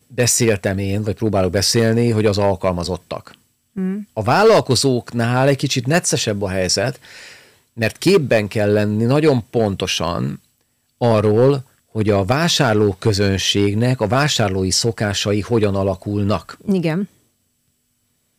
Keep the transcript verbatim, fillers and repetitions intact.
beszéltem én, vagy próbálok beszélni, hogy az alkalmazottak. Mm. A vállalkozóknál egy kicsit neccesebb a helyzet, mert képben kell lenni nagyon pontosan arról, hogy a vásárló közönségnek a vásárlói szokásai hogyan alakulnak. Igen.